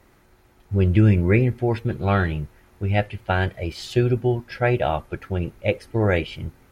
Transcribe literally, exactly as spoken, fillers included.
When doing reinforcement learning, we have to find a suitable trade-off between exploration